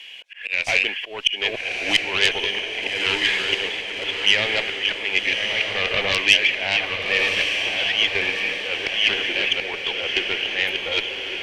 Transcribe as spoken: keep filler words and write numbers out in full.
Yes, I've been fortunate. We were able to put together a young up and coming a good time on our, on our league staff, and then season uh, the year that sports uh, business man does.